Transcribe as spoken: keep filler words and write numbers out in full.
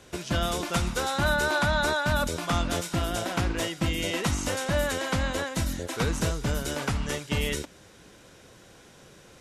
Жаутаңдап маған қарай берсең, көз алдымнан кет.